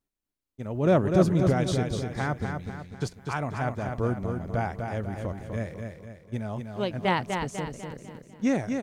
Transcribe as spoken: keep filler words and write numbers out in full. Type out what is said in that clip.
You know, whatever. It doesn't mean bad shit doesn't happen. Just I don't have that burden on my back every fucking day. You know, like that specifically. Yeah, yeah.